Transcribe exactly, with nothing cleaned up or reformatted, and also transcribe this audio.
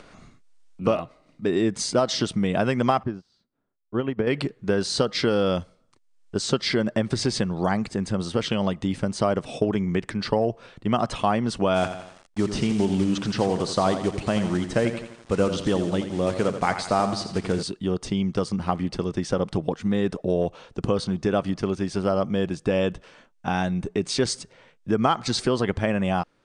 But no. it's that's just me. I think the map is really big. There's such a there's such an emphasis in ranked in terms, especially on like defense side, of holding mid control. The amount of times where your team will lose control of the site, you're playing retake, but there'll just be a late lurker that backstabs because your team doesn't have utility set up to watch mid, or the person who did have utility set up mid is dead. And it's just, the map just feels like a pain in the ass.